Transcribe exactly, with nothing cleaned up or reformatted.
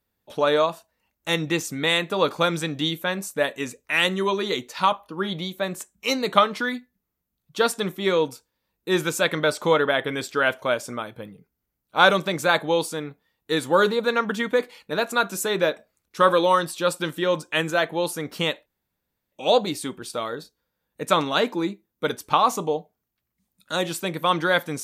playoff and dismantle a Clemson defense that is annually a top three defense in the country, Justin Fields is the second best quarterback in this draft class, in my opinion. I don't think Zach Wilson is worthy of the number two pick. Now, that's not to say that Trevor Lawrence, Justin Fields, and Zach Wilson can't all be superstars. It's unlikely, but it's possible. I just think if I'm drafting